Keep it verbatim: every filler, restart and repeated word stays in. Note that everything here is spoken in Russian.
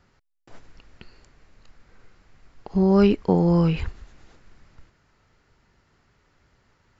ой ой